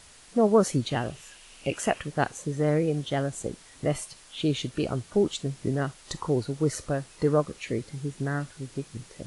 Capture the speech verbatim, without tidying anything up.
Nor was he jealous, except with that Caesarean jealousy, lest she should be unfortunate enough to cause a whisper derogatory to his marital dignity.